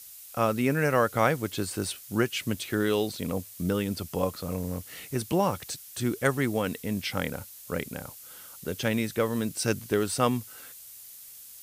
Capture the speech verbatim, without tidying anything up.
Uh, the Internet Archive, which is this rich materials, you know, millions of books, I don't know, is blocked to everyone in China right now. The Chinese government said that there was some